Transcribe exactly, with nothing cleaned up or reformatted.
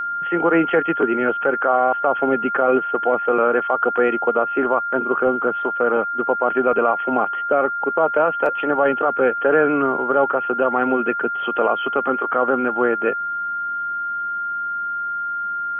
Singure incertitudini. Eu sper ca staful medical să poată să-l refacă pe Erico da Silva, pentru că încă suferă după partida de la fumat. Dar cu toate astea, cine va intra pe teren, vreau ca să dea mai mult decât o sută la sută, pentru că avem nevoie de